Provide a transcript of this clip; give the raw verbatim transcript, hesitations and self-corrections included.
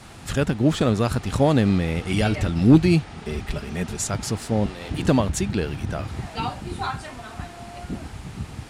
נבחרת הגרוף של המזרח התיכון הם אייל תלמודי, קלרינט וסקסופון, איתמר ציגלר, גיטרה.